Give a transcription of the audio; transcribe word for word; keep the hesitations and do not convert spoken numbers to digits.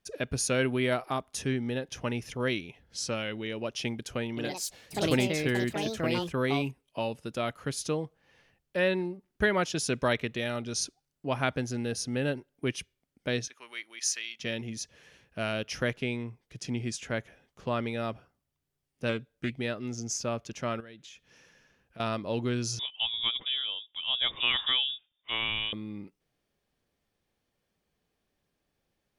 episode, we are up to minute twenty-three. So we are watching between minutes twenty-two to twenty-three of The Dark Crystal. And pretty much just to break it down, just what happens in this minute, which basically we, we see Jen, he's uh, trekking, continue his trek, climbing up the big mountains and stuff to try and reach um, Olga's um,